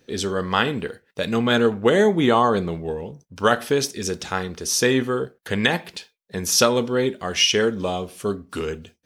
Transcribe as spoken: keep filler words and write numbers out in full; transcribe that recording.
is a reminder that no matter where we are in the world, breakfast is a time to savor, connect, and celebrate our shared love for good